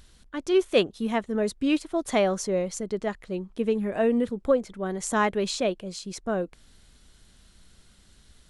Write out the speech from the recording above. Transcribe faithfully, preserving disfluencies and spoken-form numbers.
"I do think you have the most beautiful tail, sir," said the duckling, giving her own little pointed one a sideways shake as she spoke.